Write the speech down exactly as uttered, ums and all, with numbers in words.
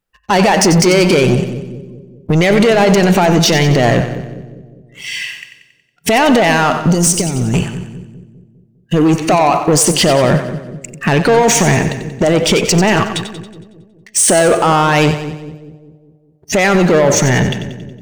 I got to digging. We never did identify the Jane Doe. Found out this guy, who we thought was the killer, had a girlfriend that had kicked him out. So I found the girlfriend,